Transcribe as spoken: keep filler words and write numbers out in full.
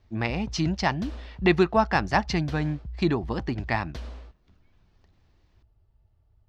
mẽ, chín chắn để vượt qua cảm giác chênh vênh khi đổ vỡ tình cảm.